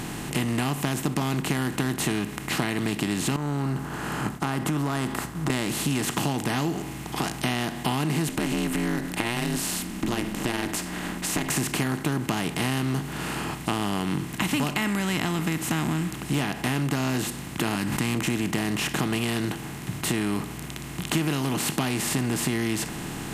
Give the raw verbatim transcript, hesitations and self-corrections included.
enough as the Bond character to try to make it his own. I do like that he is called out uh, on his behavior as like that sexist character by M. Um, I think but, M really elevates that one. Yeah, M does. Uh, Dame Judi Dench coming in to give it a little spice in the series.